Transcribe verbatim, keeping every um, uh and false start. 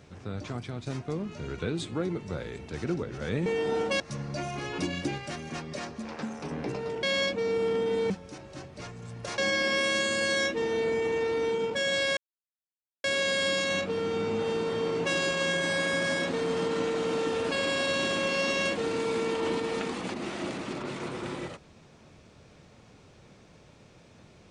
The cha-cha tempo, there it is, Ray McVeigh. Take it away, Ray.